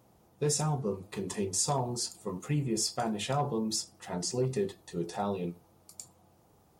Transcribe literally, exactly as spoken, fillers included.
This album contains songs from previous Spanish albums translated to Italian.